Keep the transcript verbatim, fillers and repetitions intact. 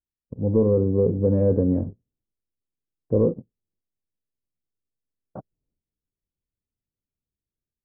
مضرة للبني آدم يعني. طب